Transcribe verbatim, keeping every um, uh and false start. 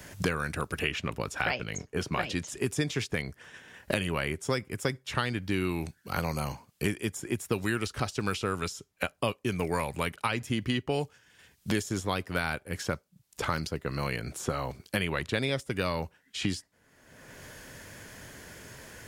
their interpretation of what's happening right. as much. Right. It's it's interesting. Anyway, it's like it's like trying to do, I don't know. It, it's it's the weirdest customer service in the world. Like I T people, this is like that, except times like a million. So anyway, Jenny has to go. She's